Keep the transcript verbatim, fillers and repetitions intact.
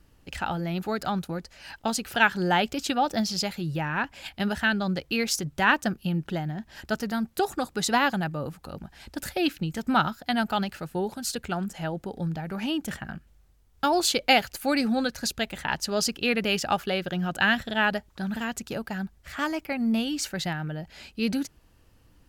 Ik ga alleen voor het antwoord. Als ik vraag, lijkt het je wat? En ze zeggen ja. En we gaan dan de eerste datum inplannen. Dat er dan toch nog bezwaren naar boven komen. Dat geeft niet, dat mag. En dan kan ik vervolgens de klant helpen om daar doorheen te gaan. Als je echt voor die honderd gesprekken gaat, zoals ik eerder deze aflevering had aangeraden, dan raad ik je ook aan. Ga lekker nee's verzamelen. Je doet